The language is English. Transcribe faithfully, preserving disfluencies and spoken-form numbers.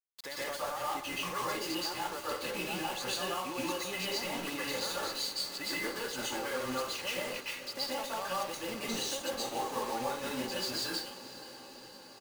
Stand by. If you create a discount for fifty-nine percent off U S P S and V H S service, so your business will never know to change. Stamps dot com has been indispensable for over one million businesses